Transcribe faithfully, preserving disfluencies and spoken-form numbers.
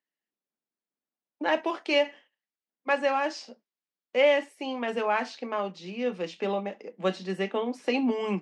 Não é porque mas eu acho é sim, mas eu acho que Maldivas, pelo me vou te dizer que eu não sei muito,